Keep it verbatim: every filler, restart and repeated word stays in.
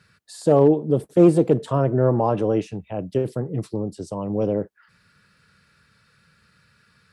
So the phasic and tonic neuromodulation had different influences on whether